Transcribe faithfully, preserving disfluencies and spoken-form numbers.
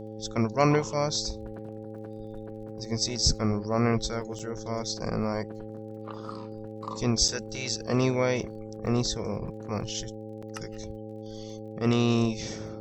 It's gonna run real fast. As you can see, it's gonna run in circles real fast, and like you can set these anyway, any sort of come on shift click any